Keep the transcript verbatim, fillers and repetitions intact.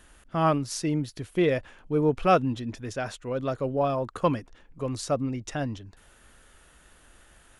Hans seems to fear we will plunge into this asteroid like a wild comet gone suddenly tangent.